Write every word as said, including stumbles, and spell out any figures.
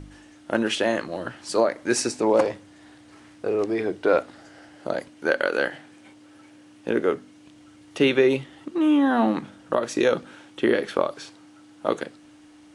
understand it more. So like this is the way that it'll be hooked up, like there, right there. It'll go T V, Roxio, to your Xbox. Okay.